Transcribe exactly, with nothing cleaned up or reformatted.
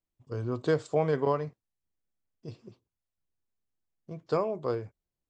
Vai deu até fome agora, hein? Então, pai.